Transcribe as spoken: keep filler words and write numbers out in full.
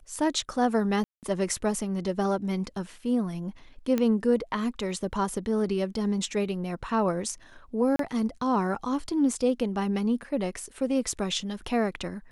Such clever methods of expressing the development of feeling, giving good actors the possibility of demonstrating their powers, were and are often mistaken by many critics for the expression of character.